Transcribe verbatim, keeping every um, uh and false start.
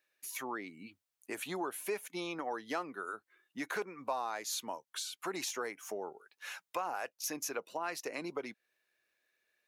three, if you were fifteen or younger, you couldn't buy smokes. Pretty straightforward. But since it applies to anybody